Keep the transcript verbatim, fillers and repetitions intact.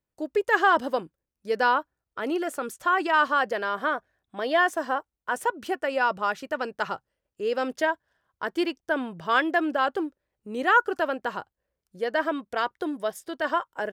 कुपितः अभवं यदा अनिलसंस्थायाः जनाः मया सह असभ्यतया भाषितवन्तः, एवं च अतिरिक्तं भाण्डं दातुं निराकृतवन्तः, यदहं प्राप्तुं वस्तुतः अर्हे।